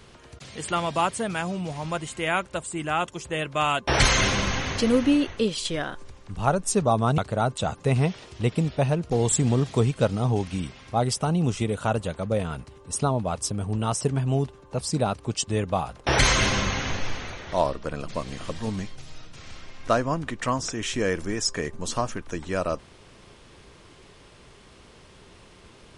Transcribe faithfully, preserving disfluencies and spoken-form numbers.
इस्लामाबाद से मैं हूं मोहम्मद इश्तियाक। तफसीलात कुछ देर बाद। जनूबी एशिया। भारत से बामानी मुज़ाकरात चाहते हैं, लेकिन पहल पड़ोसी मुल्क को ही करना होगी। पाकिस्तानी मुशीर खारजा का बयान। इस्लामाबाद से मैं हूं नासिर महमूद। तफसीलात कुछ देर बाद। और बैनुल अक़वामी खबरों में ताइवान की ट्रांस एशिया एयरवेज का एक मुसाफिर तैयारा